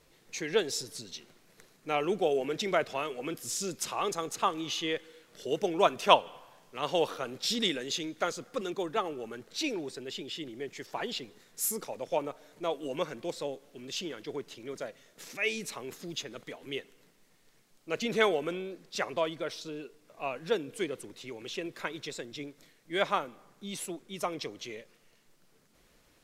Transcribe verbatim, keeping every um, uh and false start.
去认识自己。那如果我们敬拜团，我们只是常常唱一些活蹦乱跳，然后很激励人心，但是不能够让我们进入神的信息里面去反省思考的话呢，那我们很多时候我们的信仰就会停留在非常肤浅的表面。那今天我们讲到一个是啊、呃、认罪的主题，我们先看一节圣经，约翰一书一章九节。